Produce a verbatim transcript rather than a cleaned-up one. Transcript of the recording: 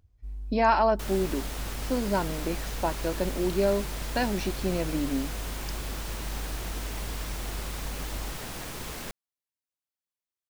Já ale půjdu, slzami bych splatil ten úděl svého žití nevlídný.